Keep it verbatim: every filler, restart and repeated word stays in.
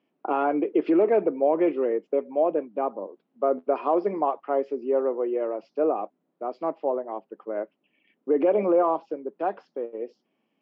And if you look at the mortgage rates, they've more than doubled, but the housing prices year over year are still up. That's not falling off the cliff. We're getting layoffs in the tech space,